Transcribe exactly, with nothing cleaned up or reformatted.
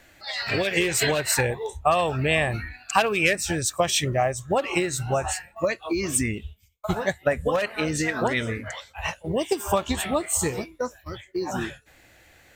What is What's It? Oh, man. How do we answer this question, guys? What is What's It? What is it? Like, what is it really? What, what the fuck is What's It? What the fuck is it?